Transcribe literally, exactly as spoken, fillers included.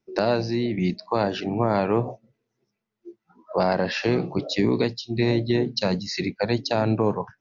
utazi bitwaje intwaro barashe ku kibuga cy'indege cya gisirikare cya Ndolo